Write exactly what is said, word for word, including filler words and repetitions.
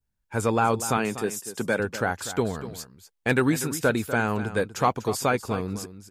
has allowed scientists to better track storms, and a recent study found that tropical cyclones